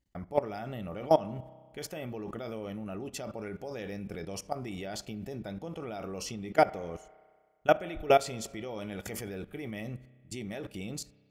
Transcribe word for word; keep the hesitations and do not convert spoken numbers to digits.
en Portland, en Oregón, que está involucrado en una lucha por el poder entre dos pandillas que intentan controlar los sindicatos. La película se inspiró en el jefe del crimen, Jim Elkins,